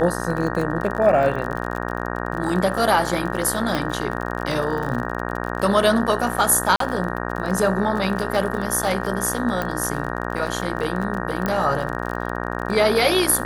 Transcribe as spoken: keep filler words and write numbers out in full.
Nossa, esse aqui tem muita coragem, né? Muita coragem, é impressionante. Eu tô morando um pouco afastada, mas em algum momento eu quero começar a ir toda semana, assim. Eu achei bem, bem da hora. E aí é isso,